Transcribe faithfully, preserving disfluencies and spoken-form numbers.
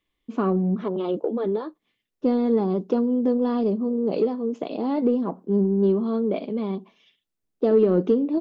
Phòng hàng ngày của mình á. Cho nên là trong tương lai thì Hương nghĩ là Hương sẽ đi học nhiều hơn để mà trau dồi kiến thức.